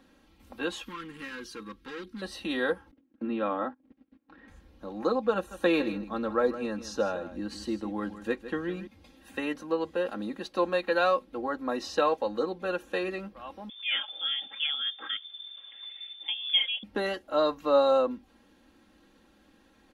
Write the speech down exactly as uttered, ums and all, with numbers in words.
This one has a boldness here in the R, a little bit of fading on the right-hand side. You'll see the word victory fades a little bit. I mean, you can still make it out. The word myself, a little bit of fading. Problem. Bit of um,